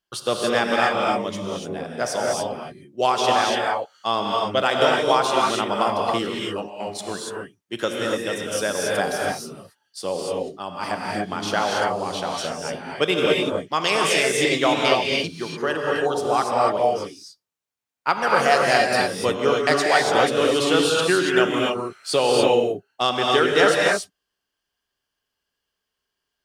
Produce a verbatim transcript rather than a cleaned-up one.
stuff than that, but I don't do much more than that. That's all I do. Wash it out. Um, but I don't wash it when I'm about to appear on screen because then it doesn't settle fast enough. So um, I have to do my shower and wash outs at night. But anyway, my man says here, y'all can keep your credit reports locked always. I've never had that, but your ex-wife does know your social security number. So um, if they're desperate,